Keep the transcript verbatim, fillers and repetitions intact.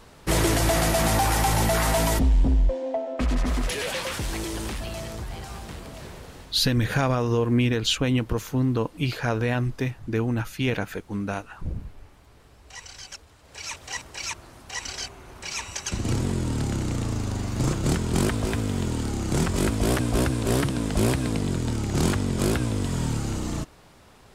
Semejaba dormir el sueño profundo y jadeante de una fiera fecundada.